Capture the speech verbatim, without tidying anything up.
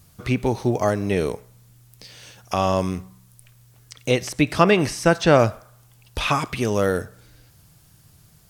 people who are new. Um, it's becoming such a popular